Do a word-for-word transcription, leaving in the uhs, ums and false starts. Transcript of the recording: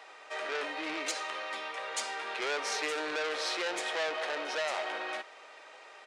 Prendi che il cielo si è alcanzato.